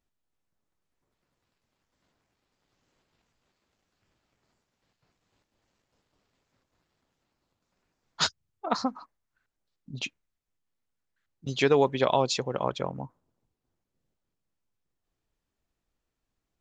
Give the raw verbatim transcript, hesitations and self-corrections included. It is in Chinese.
你觉你觉得我比较傲气或者傲娇吗？